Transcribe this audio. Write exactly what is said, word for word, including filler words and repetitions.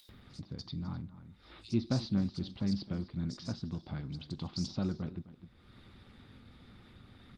thirty-nine. He is best known for his plain-spoken and accessible poems that often celebrate the